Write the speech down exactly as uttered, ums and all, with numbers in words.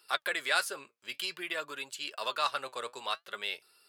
అక్కడి వ్యాసం వికీపీడియా గురించి అవగాహన కొరకు మాత్రమే.